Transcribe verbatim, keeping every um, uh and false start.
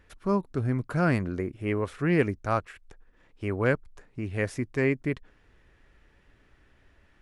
spoke to him kindly. He was really touched. He wept, he hesitated.